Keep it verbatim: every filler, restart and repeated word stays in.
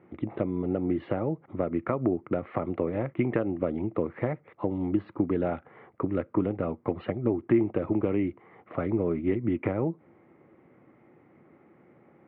một nghìn chín trăm năm mươi sáu và bị cáo buộc đã phạm tội ác, chiến tranh và những tội khác. Ông Miskubela cũng là cựu lãnh đạo cộng sản đầu tiên tại Hungary phải ngồi ghế bị cáo.